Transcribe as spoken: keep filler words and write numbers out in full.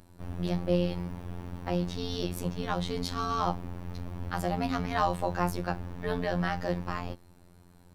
เบี่ยงเบนไปที่สิ่งที่เราชื่นชอบอาจจะได้ไม่ทำให้เราโฟกัสอยู่กับเรื่องเดิมมากเกินไป